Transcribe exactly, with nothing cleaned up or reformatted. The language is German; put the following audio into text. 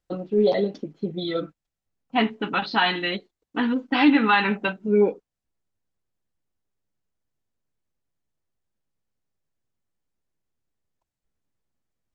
und Reality T V. Kennst du wahrscheinlich. Was ist deine Meinung dazu?